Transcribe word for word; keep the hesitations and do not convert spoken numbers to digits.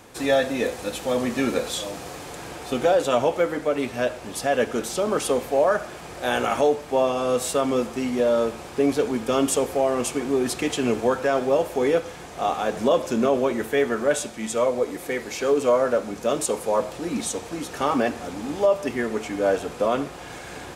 That's the idea. That's why we do this. So guys, I hope everybody ha has had a good summer so far, and I hope uh, some of the uh, things that we've done so far on Sweet Willie's Kitchen have worked out well for you. Uh, I'd love to know what your favorite recipes are, what your favorite shows are that we've done so far. Please, so please comment. I'd love to hear what you guys have done.